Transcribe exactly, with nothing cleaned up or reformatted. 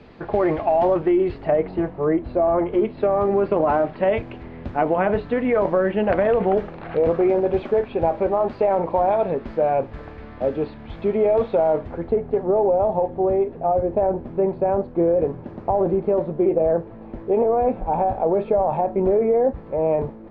Recording all of these takes here for each song. Each song was a live take. I will have a studio version available. It'll be in the description. I put it on SoundCloud. It's uh, uh, just studio, so I've critiqued it real well. Hopefully everything sounds good and all the details will be there. Anyway, I, ha I wish y'all a Happy New Year, and